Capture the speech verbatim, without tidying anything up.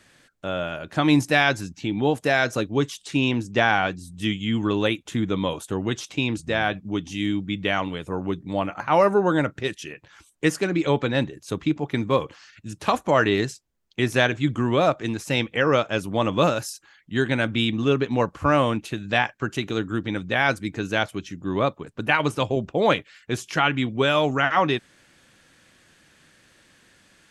uh, Cummings dads? Is it Team Wolf dads? Like, which team's dads do you relate to the most, or which team's dad would you be down with, or would want to, however we're going to pitch it? It's going to be open-ended so people can vote. The tough part is, is that if you grew up in the same era as one of us, you're going to be a little bit more prone to that particular grouping of dads because that's what you grew up with. But that was the whole point, is to try to be well-rounded.